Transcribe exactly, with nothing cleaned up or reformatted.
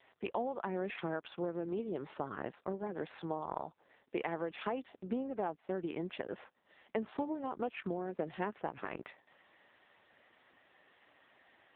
The old Irish harps were of a medium size, or rather small, the average height being about thirty inches, and some were not much more than half that height.